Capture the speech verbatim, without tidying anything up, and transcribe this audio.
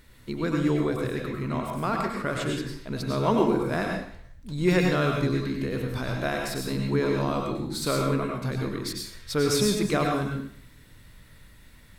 whether you're worth that equity or not. If the market crashes and it's no longer worth that, you had no ability to ever pay it back, so then we're liable, so we're not going to take the risk. So as soon as the government